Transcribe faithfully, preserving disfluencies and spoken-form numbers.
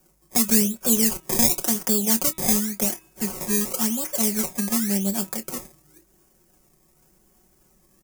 And then it is part of the water pen that is used almost every single moment of the day.